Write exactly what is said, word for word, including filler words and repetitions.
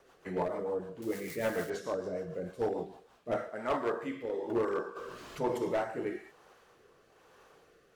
anyone or do any damage, as far as I have been told. But a number of people were told to evacuate